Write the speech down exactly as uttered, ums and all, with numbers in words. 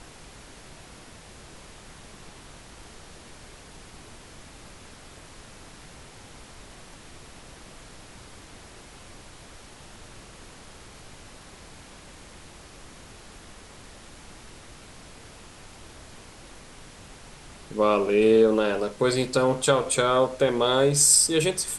Valeu, Nela. Pois então, tchau, tchau, até mais. E a gente se